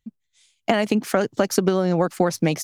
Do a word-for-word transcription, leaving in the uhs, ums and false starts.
And I think flexibility in the workforce makes